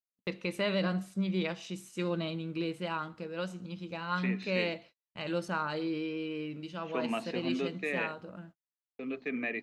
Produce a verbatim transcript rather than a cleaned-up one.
perché severance significa scissione in inglese anche, però significa Sì, sì. anche, eh, lo sai, diciamo, Insomma, essere secondo te, licenziato. eh. secondo te merita